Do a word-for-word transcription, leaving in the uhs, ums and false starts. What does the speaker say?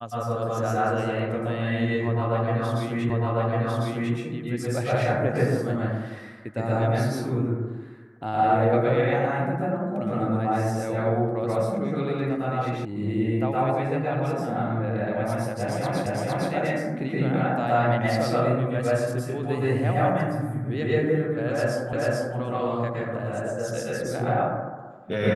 as atualizadas aí também, rodar aqui no Switch, rodar aqui no Switch e você baixar a preço também. E tá bem absurdo. Aí eu acabei ainda não comprando, mas é o próximo jogo que ele tá na lista. E talvez demore não, é uma experiência incrível, né? Tá imerso ali no universo, você poder realmente ver aquele universo, controlar o que acontece, é surreal.